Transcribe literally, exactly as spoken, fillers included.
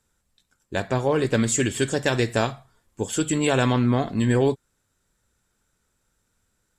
La parole est à Monsieur le secrétaire d'État, pour soutenir l'amendement numéro